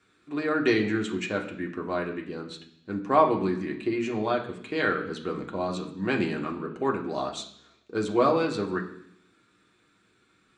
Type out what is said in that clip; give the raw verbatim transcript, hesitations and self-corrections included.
are dangers which have to be provided against, and probably the occasional lack of care has been the cause of many an unreported loss, as well as of re